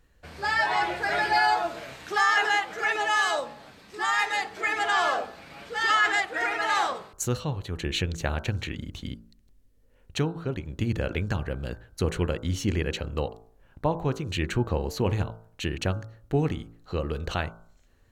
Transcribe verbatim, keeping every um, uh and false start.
Climate criminal! Climate criminal! Climate criminal! Climate criminal! 此后就只剩下政治议题。州和领地的领导人们做出了一系列的承诺，包括禁止出口塑料、纸张、玻璃和轮胎。